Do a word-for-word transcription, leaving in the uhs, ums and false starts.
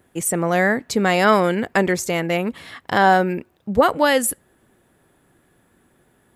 similar to my own understanding. Um, what was